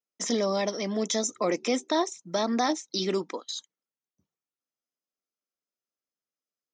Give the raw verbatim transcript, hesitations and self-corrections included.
Es el hogar de muchas orquestas, bandas y grupos.